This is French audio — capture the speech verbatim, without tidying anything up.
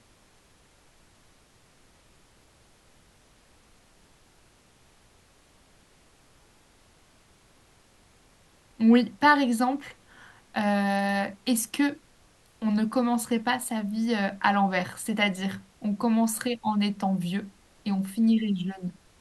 Oui, par exemple, euh, est-ce que on ne commencerait pas sa vie euh, à l'envers? C'est-à-dire, on commencerait en étant vieux et on finirait jeune.